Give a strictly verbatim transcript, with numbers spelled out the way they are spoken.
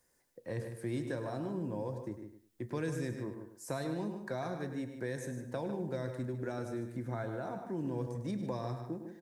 é feita lá no norte. E, por exemplo, sai uma carga de peças de tal lugar aqui do Brasil que vai lá para o norte de barco